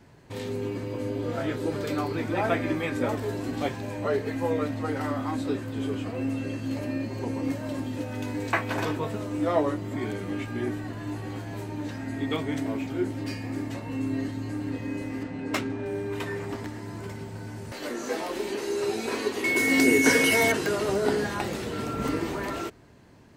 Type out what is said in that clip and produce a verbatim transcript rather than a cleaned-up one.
Ja, je komt meteen af en ik kijk je de mensen. Hoi. Hoi, ik wil een twee aanstekertjes of zo. Wat was het? Ja hoor. vier euro alsjeblieft. Ik dank u. Alsjeblieft.